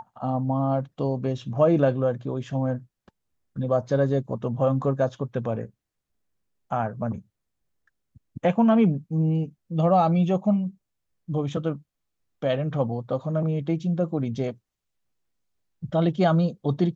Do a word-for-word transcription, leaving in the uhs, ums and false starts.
আমার তো বেশ ভয় লাগলো আর কি ওই সময়ের, মানে বাচ্চারা যে কত ভয়ঙ্কর কাজ করতে পারে। আর মানে এখন আমি ধরো আমি যখন ভবিষ্যতে প্যারেন্ট হব তখন আমি এটাই চিন্তা করি যে তাহলে কি আমি অতিরিক্ত